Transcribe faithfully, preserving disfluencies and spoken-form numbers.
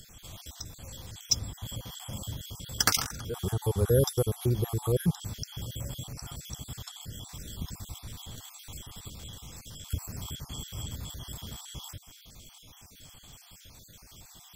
Over there, so feed them good.